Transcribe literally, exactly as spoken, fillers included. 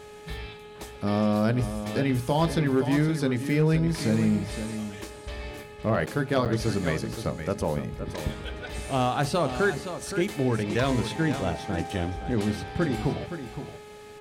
Uh, any any thoughts, any reviews, any feelings, any... All right, Kurt Gallagher says amazing, so that's all we need. That's all. Uh, I saw Kurt skateboarding down the street last night, Jim. It was pretty cool. Pretty cool.